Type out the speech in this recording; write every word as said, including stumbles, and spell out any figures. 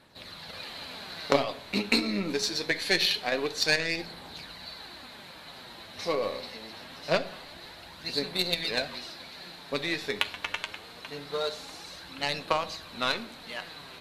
Well, this is a big fish. I would say... Huh? This would be heavy. Yeah. What do you think? It was nine pounds. Nine? Yeah.